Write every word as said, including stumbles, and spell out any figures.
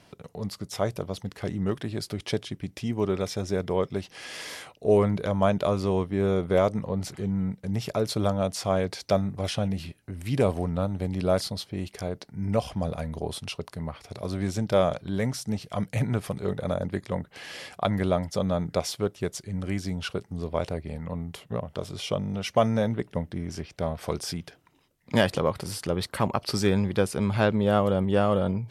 uns gezeigt hat, was mit K I möglich ist. Durch ChatGPT wurde das ja sehr deutlich. Und er meint also, wir werden uns in nicht allzu langer Zeit dann wahrscheinlich wieder wundern, wenn die Leistungsfähigkeit nochmal einen großen Schritt gemacht hat. Also wir sind da längst nicht am Ende von irgendeiner Entwicklung angelangt, sondern das wird jetzt in riesigen Schritten so weitergehen. Und ja, das ist schon eine spannende Entwicklung, die sich da vollzieht. Ja, ich glaube auch, das ist, glaube ich, kaum abzusehen, wie das im halben Jahr oder im Jahr oder in